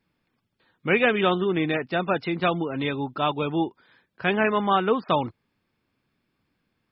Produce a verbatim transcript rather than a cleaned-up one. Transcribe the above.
အမေရိကန်ပြည်ထောင်စုအနေနဲ့ အကြမ်းဖက်ခြိမ်းခြောက်မှုအန္တရာယ်ကိုကာကွယ်ဖို့ ခိုင်ခိုင်မာမာလုပ်ဆောင်